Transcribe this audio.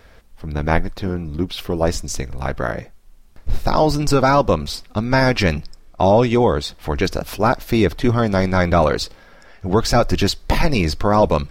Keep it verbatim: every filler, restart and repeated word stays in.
from the Magnatune Loops for Licensing library. Thousands of albums, imagine, all yours for just a flat fee of two hundred ninety-nine dollars. It works out to just pennies per album,